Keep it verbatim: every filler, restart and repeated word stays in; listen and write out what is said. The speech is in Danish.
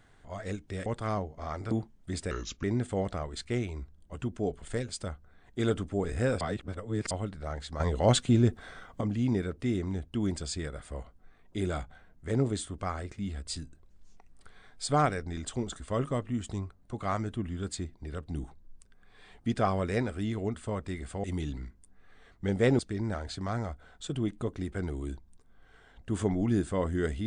og alt det foredrag og andre. Hvis der er et spændende foredrag i Skagen, og du bor på Falster, eller du bor i Haderslev, og du har holdt et arrangement i Roskilde, om lige netop det emne, du interesserer dig for. Eller hvad nu, hvis du bare ikke lige har tid? Svaret er den elektroniske folkeoplysning, programmet du lytter til netop nu. Vi drager land og rige rundt for at dække for imellem. Men hvad nu spændende arrangementer, så du ikke går glip af noget? Du får mulighed for at høre hele